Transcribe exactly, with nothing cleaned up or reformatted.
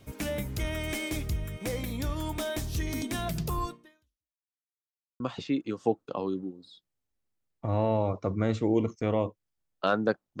محشي يفك او يبوظ. اه طب ماشي، وقول اختيارات. عندك